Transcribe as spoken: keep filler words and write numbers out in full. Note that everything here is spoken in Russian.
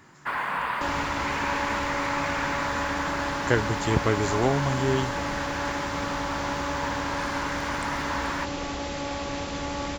как бы тебе повезло у моей